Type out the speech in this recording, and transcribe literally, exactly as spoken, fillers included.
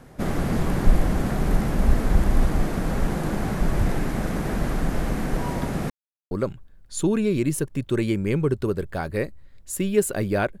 மூலம் சூரிய எரிசக்தி துறையை மேம்படுத்துவதற்காக சிஎஸ்ஐஆர்